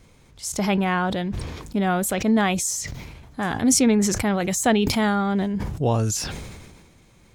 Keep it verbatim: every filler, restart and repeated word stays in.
just to hang out. And, you know, it's like a nice, uh, I'm assuming this is kind of like a sunny town. And was.